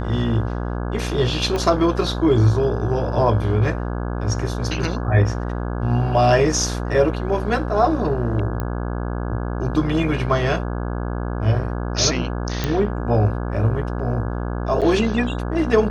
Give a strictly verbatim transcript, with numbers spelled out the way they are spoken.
E, enfim, a gente não sabe outras coisas, óbvio, né? As questões pessoais. Uhum. Mas era o que movimentava o, o domingo de manhã, né? Era Sim. muito bom, era muito bom. Hoje em dia a gente perdeu um